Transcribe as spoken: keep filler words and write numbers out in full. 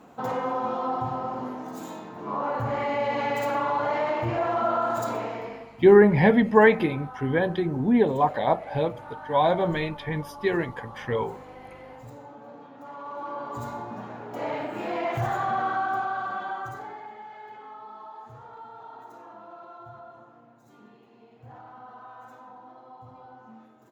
During heavy braking, preventing wheel lock-up helps the driver maintain steering control.